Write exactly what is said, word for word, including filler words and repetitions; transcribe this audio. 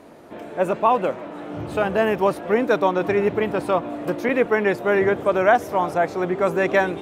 as a powder. So, and then it was printed on the three D printer. So the three D printer is very good for the restaurants actually, because they can